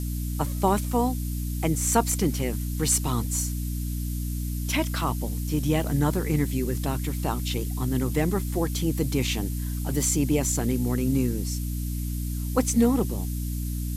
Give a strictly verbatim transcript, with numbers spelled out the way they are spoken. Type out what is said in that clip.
a thoughtful and substantive response. Ted Koppel did yet another interview with Doctor Fauci on the November fourteenth edition of the C B S Sunday Morning News. What's notable